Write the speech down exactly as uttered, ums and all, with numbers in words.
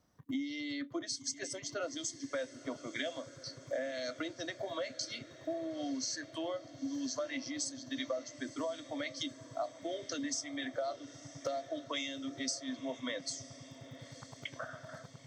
E por isso fiz questão de trazer o Sindipetra aqui ao programa, é, para entender como é que o setor dos varejistas de derivados de petróleo, como é que a ponta desse mercado está acompanhando esses movimentos.